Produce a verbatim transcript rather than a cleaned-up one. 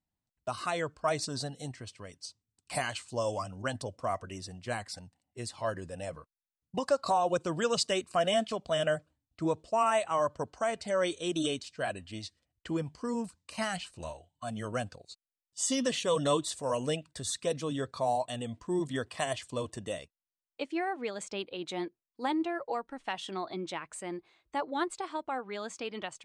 The higher prices and interest rates. Cash flow on rental properties in Jackson is harder than ever. Book a call with the Real Estate Financial Planner to apply our proprietary eighty-eight strategies to improve cash flow on your rentals. See the show notes for a link to schedule your call and improve your cash flow today. If you're a real estate agent, lender, or professional in Jackson that wants to help our real estate investors